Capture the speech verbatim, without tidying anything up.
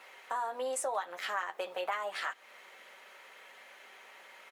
เอ่อมีส่วนค่ะเป็นไปได้ค่ะ